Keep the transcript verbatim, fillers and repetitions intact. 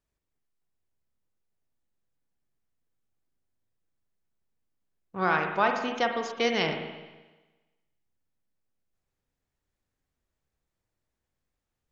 All right, why did he double skin it?